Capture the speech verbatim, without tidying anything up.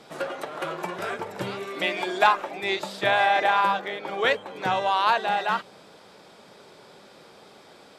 من لحن الشارع غنوتنا وعلى لحن